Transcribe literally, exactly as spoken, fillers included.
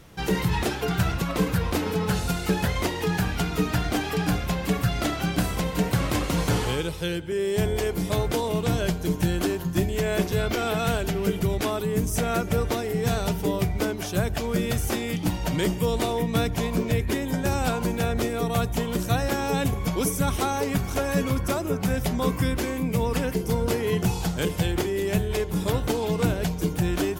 ارحبي اللي بحضورك تبتلي الدنيا جمال، والقمر ينسى بضيا فوق ممشك ويسيج، مقبلة ومكنك إلا من أميرة الخيال، والسحايب خيل وتردف موكب النور الطويل. ارحبي اللي بحضورك تبتلي